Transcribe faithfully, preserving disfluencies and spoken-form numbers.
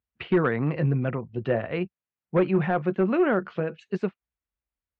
appearing in the middle of the day. What you have with the lunar eclipse is a